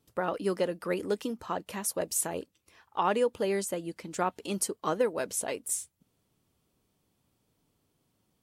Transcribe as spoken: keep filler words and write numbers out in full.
Sprout, you'll get a great looking podcast website, audio players that you can drop into other websites,